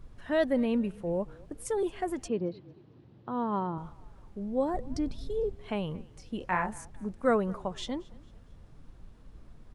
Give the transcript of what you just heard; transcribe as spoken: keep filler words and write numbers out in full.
Heard the name before, but still he hesitated. Ah, what did he paint? He asked with growing caution.